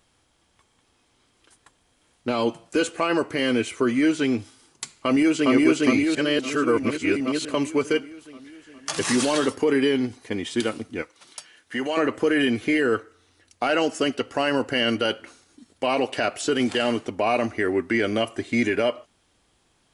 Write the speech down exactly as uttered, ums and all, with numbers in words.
Now, this primer pan is for using, I'm using I'm it using with the insert or it comes with it. If you wanted to put it in, can you see that? Yeah. If you wanted to put it in here, I don't think the primer pan, that bottle cap sitting down at the bottom here, would be enough to heat it up.